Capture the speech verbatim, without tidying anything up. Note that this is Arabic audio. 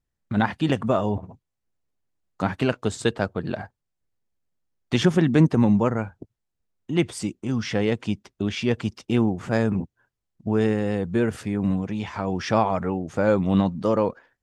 ما انا احكي لك بقى اهو. احكي لك قصتها كلها. تشوف البنت من بره، لبس ايه وشياكة وشياكة ايه وفاهم، وبرفيوم وريحة وشعر وفاهم ونضارة.